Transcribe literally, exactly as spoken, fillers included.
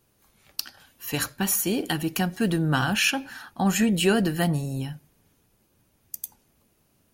Faire passer avec un peu de mâche en jus d'iode vanille.